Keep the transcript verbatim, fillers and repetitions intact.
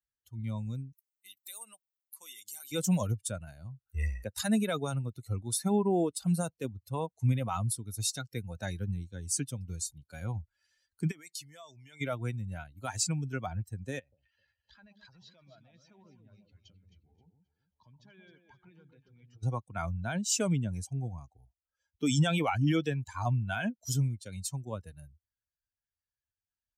대통령은 떼어놓고 얘기하기가 좀 어렵잖아요. 예. 그러니까 탄핵이라고 하는 것도 결국 세월호 참사 때부터 국민의 마음속에서 시작된 거다 이런 얘기가 있을 정도였으니까요. 근데 왜 기묘한 운명이라고 했느냐 이거 아시는 분들 많을 텐데 탄핵 다섯 시간 만에 세월호 인양이 결정되고 검찰 박근혜 전 대통령이 조사받고 나온 날 시험 인양에 성공하고 또 인양이 완료된 다음 날 구속영장이 청구가 되는